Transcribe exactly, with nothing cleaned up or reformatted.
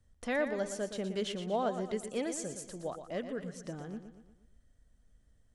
Terrible as such ambition was, it is innocence to what Edward has done.